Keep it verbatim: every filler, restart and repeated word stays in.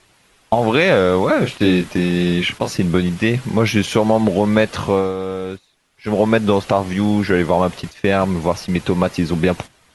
En vrai, euh, ouais, je t'ai- t'ai- je pense que c'est une bonne idée. Moi, je vais sûrement me remettre, euh, je vais me remettre dans Starview, je vais aller voir ma petite ferme, voir si mes tomates, ils ont bien